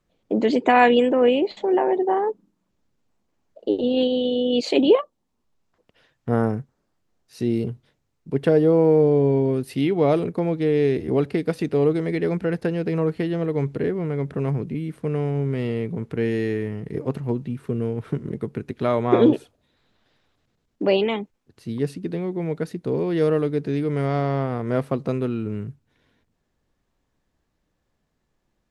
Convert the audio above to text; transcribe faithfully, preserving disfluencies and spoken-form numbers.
Entonces estaba viendo eso, la verdad. Y sería, Ah, sí. Pucha, yo sí, igual, como que, igual que casi todo lo que me quería comprar este año de tecnología ya me lo compré, pues me compré unos audífonos, me compré eh, otros audífonos, me compré teclado, mouse. buena. Sí, así que tengo como casi todo y ahora lo que te digo me va, me va faltando el,